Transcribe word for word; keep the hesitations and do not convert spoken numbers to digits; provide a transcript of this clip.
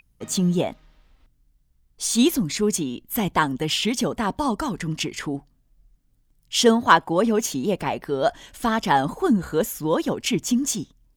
经验。习总书记在党的十九大报告中指出，深化国有企业改革，发展混合所有制经济，